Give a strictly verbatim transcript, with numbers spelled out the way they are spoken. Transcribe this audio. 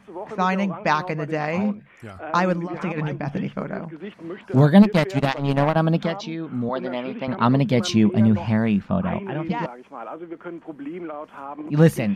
signing back in the day. Yeah. I would love to get a new Bethany photo. We're going to get you that. And you know what I'm going to get you more than anything? I'm going to get you a new Harry photo. I don't think that... Listen,